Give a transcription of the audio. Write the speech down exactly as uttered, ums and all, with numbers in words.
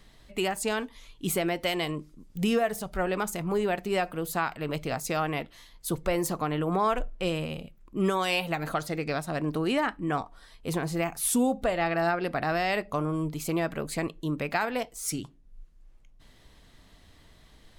investigación y se meten en diversos problemas. Es muy divertida, cruza la investigación, el suspenso con el humor. Eh, no es la mejor serie que vas a ver en tu vida, no. Es una serie súper agradable para ver, con un diseño de producción impecable, sí.